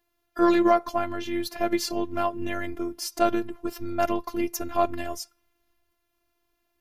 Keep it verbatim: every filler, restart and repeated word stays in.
Early rock climbers used heavy-soled mountaineering boots studded with metal cleats and hobnails.